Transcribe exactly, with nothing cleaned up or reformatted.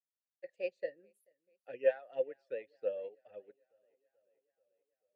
Expectations. Uh, yeah, I would say so. I would.